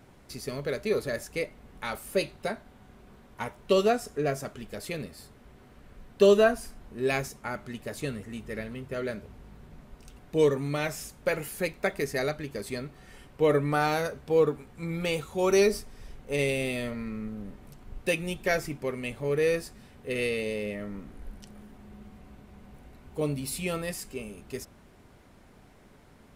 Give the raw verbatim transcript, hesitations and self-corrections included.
sistema operativo. O sea, es que afecta a todas las aplicaciones. Todas las aplicaciones, literalmente hablando. Por más perfecta que sea la aplicación, por más, por mejores eh, técnicas y por mejores eh, condiciones que, que